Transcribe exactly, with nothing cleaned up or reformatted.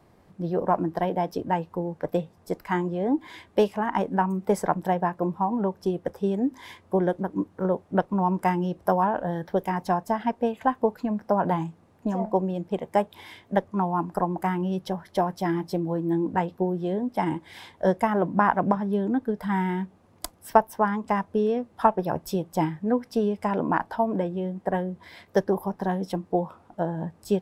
នាយករដ្ឋមន្ត្រីដែលជាដៃគូប្រទេសជិតខាងយើងពេលខ្លះឯកឧត្តមទេសរដ្ឋមន្ត្រីវ៉ាកំហុងលោកជាប្រធានគូលើកដឹកលោកដឹកនាំការងារផ្ទាល់ធ្វើការចរចាឲ្យពេលខ្លះពួកខ្ញុំផ្ទាល់ដែរខ្ញុំក៏មានភារកិច្ចដឹកនាំក្រុមការងារចុះចរចាជាមួយនឹងដៃគូយើងចាការលំបាករបស់យើងនោះគឺថាស្វាត់ស្វាងការពារផលប្រយោជន៍ជាតិចានោះជាការលំបាកធំដែលយើងត្រូវទទួលខុសត្រូវចំពោះជាតិ